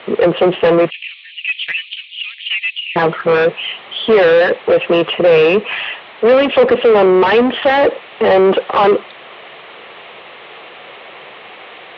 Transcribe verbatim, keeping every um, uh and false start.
And since then, we've become really good friends. I'm so excited to have her here with me today, really focusing on mindset and on